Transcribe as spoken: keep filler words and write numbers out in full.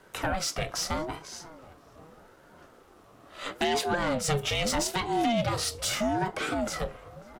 Eucharistic service. These words of Jesus that lead us to repentance